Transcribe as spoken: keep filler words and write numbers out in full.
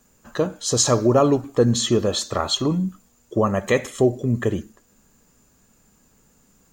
Dinamarca s'assegurà l'obtenció de Stralsund quan aquest fou conquerit.